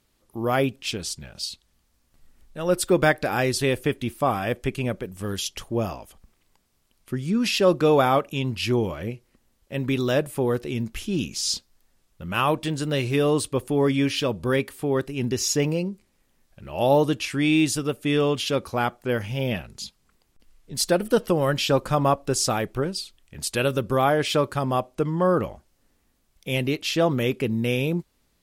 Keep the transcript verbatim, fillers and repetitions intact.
righteousness. Now let's go back to Isaiah fifty-five, picking up at verse twelve. For you shall go out in joy and be led forth in peace. The mountains and the hills before you shall break forth into singing, and all the trees of the field shall clap their hands. Instead of the thorn shall come up the cypress, instead of the brier shall come up the myrtle, and it shall make a name